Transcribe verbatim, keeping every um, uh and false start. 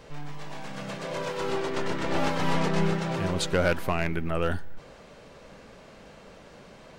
And let's go ahead and find another